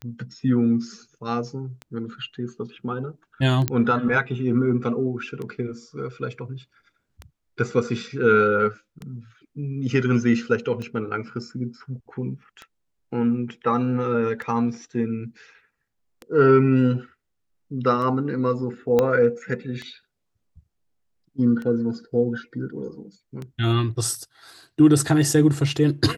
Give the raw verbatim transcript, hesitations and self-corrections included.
Beziehungsphasen, wenn du verstehst, was ich meine. Ja. Und dann merke ich eben irgendwann, oh shit, okay, das ist äh, vielleicht doch nicht das, was ich äh, hier drin sehe, ich vielleicht doch nicht meine langfristige Zukunft. Und dann äh, kam es den ähm, Damen immer so vor, als hätte ich ihnen quasi was vorgespielt oder so. Ne? Ja, das, du, das kann ich sehr gut verstehen.